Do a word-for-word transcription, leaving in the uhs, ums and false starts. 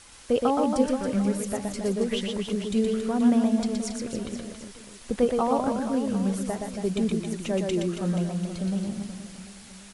They all differ in respect to the worship which is due from man to his Creator, but they all agree in respect to the duties which are due from man to man.